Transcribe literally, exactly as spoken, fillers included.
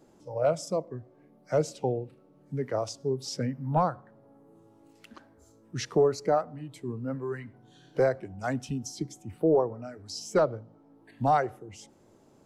the Last Supper as told in the Gospel of Saint Mark. Which, of course, got me to remembering back in nineteen sixty-four when I was seven, my first